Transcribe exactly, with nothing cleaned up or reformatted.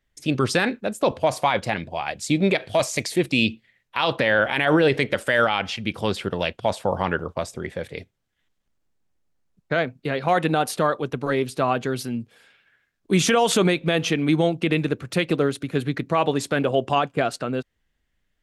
sixteen percent, that's still plus five ten implied. So you can get plus six fifty out there. And I really think the fair odds should be closer to like plus four hundred or plus three fifty. Okay. Yeah. Hard to not start with the Braves, Dodgers. And we should also make mention, we won't get into the particulars because we could probably spend a whole podcast on this.